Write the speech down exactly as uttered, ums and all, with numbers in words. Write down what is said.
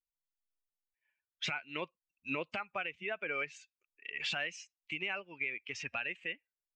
O sea, no, no tan parecida, pero es. O sea, es, tiene algo que, que se parece,